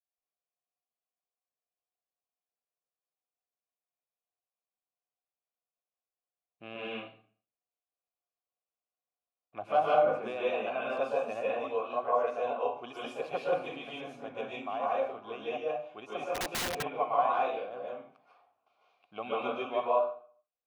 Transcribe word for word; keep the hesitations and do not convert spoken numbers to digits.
إمم. أنا فاهمك إزاي، يعني أنا مثلًا السنة دي باقول لك سنة أهو ولسه اكتشفت إن في ناس مجانين معايا في الكلية ولسه مستنيين يبقوا معايا فاهم؟ اللي هم دول بيبقوا